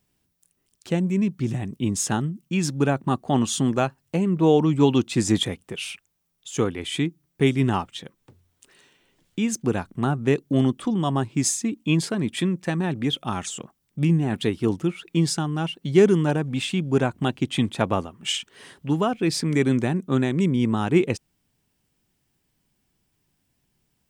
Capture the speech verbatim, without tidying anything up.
Kendini bilen insan, iz bırakma konusunda en doğru yolu çizecektir. Söyleşi Pelin Avcı. İz bırakma ve unutulmama hissi insan için temel bir arzu. Binlerce yıldır insanlar yarınlara bir şey bırakmak için çabalamış. Duvar resimlerinden önemli mimari eserler